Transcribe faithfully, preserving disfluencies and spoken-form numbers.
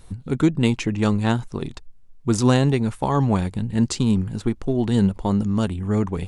a good-natured young athlete, was landing a farm wagon and team as we pulled in upon the muddy roadway.